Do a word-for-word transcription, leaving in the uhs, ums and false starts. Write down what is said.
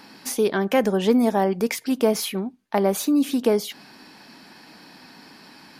C'est un cadre général d'explication à la signification.